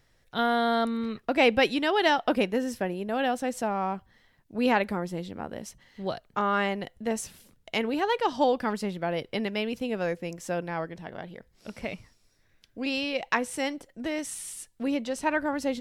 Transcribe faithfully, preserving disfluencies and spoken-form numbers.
Um. Okay, but you know what else? Okay, this is funny. You know what else I saw? We had a conversation about this. What? On this, f- and we had like a whole conversation about it, and it made me think of other things. So now we're gonna talk about it here. Okay. We, I sent this. We had just had our conversation